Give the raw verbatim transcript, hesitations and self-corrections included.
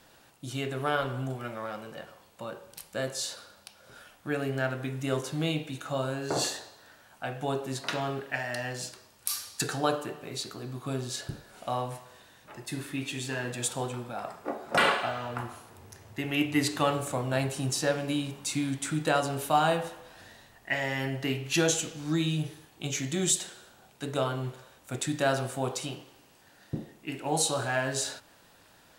you hear the round moving around in there. But that's really not a big deal to me because I bought this gun as to collect it, basically, because of the two features that I just told you about. Um, they made this gun from nineteen seventy to two thousand five, and they just reintroduced the gun for two thousand fourteen. It also has